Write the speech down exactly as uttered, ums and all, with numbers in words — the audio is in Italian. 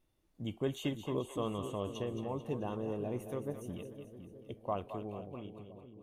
Di quel circolo sono socie molte dame dell'aristocrazia e qualche uomo politico.